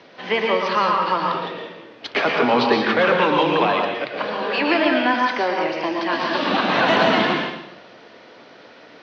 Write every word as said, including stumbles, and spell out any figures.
Vipple's Hog Pond. It's got the most incredible moonlight. You really must go there sometime.